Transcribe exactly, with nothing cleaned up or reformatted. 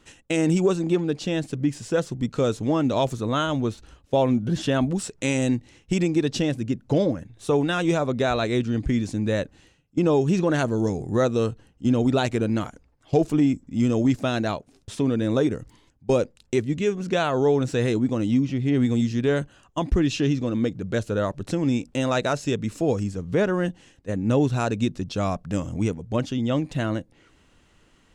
And he wasn't given the chance to be successful because, one, the offensive line was falling into shambles, and he didn't get a chance to get going. So now you have a guy like Adrian Peterson that, you know, he's going to have a role, whether, you know, we like it or not. Hopefully, you know, we find out sooner than later. But if you give this guy a role and say, hey, we're going to use you here, we're going to use you there, I'm pretty sure he's going to make the best of that opportunity. And like I said before, he's a veteran that knows how to get the job done. We have a bunch of young talent.